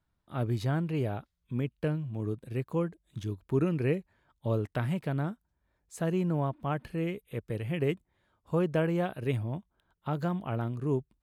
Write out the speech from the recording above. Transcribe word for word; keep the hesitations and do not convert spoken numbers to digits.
ᱚᱵᱷᱤᱡᱟᱱ ᱨᱮᱭᱟᱜ ᱢᱤᱫᱴᱟᱝ ᱢᱩᱲᱩᱫ ᱨᱮᱠᱚᱨᱰ ᱡᱩᱜᱚᱯᱩᱨᱟᱱ ᱨᱮ ᱚᱞ ᱛᱟᱦᱮᱸ ᱠᱟᱱᱟ ᱾ ᱥᱟᱹᱨᱤ, ᱱᱚᱣᱟ ᱯᱟᱴᱷ ᱨᱮ ᱮᱯᱮᱨᱦᱮᱰᱮᱡ ᱦᱳᱭ ᱫᱟᱲᱮᱭᱟᱜ ᱨᱮᱦᱚᱸ ᱟᱜᱟᱢ ᱟᱲᱟᱝ ᱨᱩᱯ